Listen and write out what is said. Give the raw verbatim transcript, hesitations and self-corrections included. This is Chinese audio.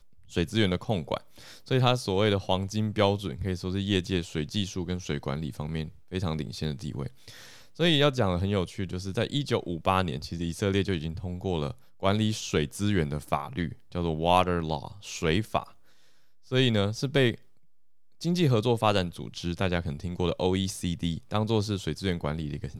水资源的控管，所以它所谓的黄金标准可以说是业界水技术跟水管理方面非常领先的地位。所以要讲的很有趣，就是在一九五八年，其实以色列就已经通过了管理水资源的法律，叫做 Water Law 水法。所以呢，是被经济合作发展组织，大家可能听过的 O E C D 当作是水资源管理的一个